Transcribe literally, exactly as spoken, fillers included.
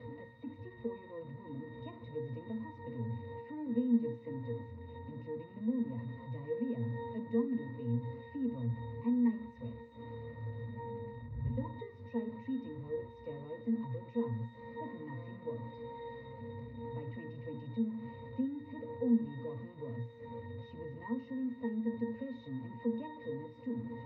A sixty-four-year-old woman kept visiting the hospital for a range of symptoms, including pneumonia, diarrhea, abdominal pain, fever, and night sweats. The doctors tried treating her with steroids and other drugs, but nothing worked. By twenty twenty-two, things had only gotten worse. She was now showing signs of depression and forgetfulness too.